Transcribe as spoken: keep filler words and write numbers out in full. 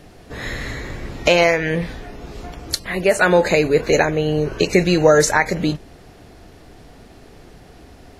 And I guess I'm okay with it. I mean, it could be worse. I could be